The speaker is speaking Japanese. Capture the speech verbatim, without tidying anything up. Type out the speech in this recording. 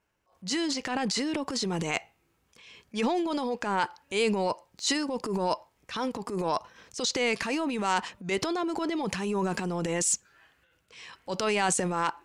じゅうじからじゅうろくじまで。日本語のほか、英語、中国語、韓国語、そして火曜日はベトナム語でも対応が可能です。お問い合わせは